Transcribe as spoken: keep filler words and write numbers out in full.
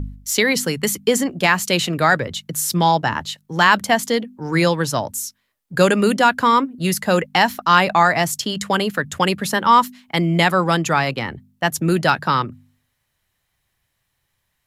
Seriously, this isn't gas station garbage. It's small batch, lab tested, real results. Go to mood dot com, use code F I R S T twenty for twenty percent off, and never run dry again. That's mood dot com.